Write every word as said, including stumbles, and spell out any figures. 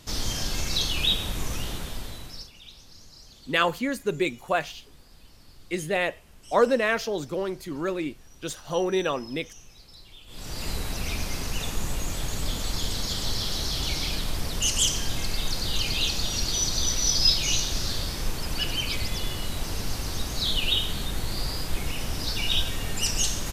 Now, here's the big question, is that are the Nationals going to really just hone in on Nick?